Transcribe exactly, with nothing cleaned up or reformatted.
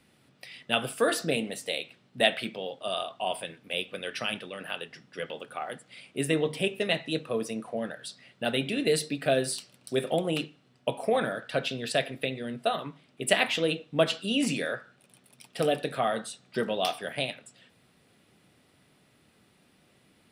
Now, the first main mistake that people uh, often make when they're trying to learn how to dri dribble the cards is they will take them at the opposing corners. Now, they do this because with only a corner touching your second finger and thumb, it's actually much easier to let the cards dribble off your hands.